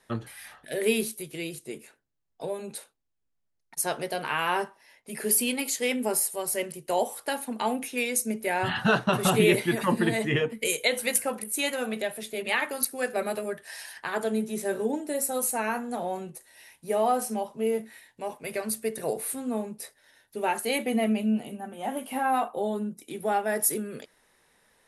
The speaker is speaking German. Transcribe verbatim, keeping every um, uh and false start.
Und Richtig, richtig. Und es hat mir dann auch die Cousine geschrieben, was, was eben die Tochter vom Onkel ist, mit der verstehe, jetzt wird kompliziert. jetzt wird's kompliziert, aber mit der verstehe ich mich auch ganz gut, weil wir da halt auch dann in dieser Runde so sind und ja, es macht mich, macht mich ganz betroffen und du weißt eh, ich bin eben in, in Amerika und ich war aber jetzt im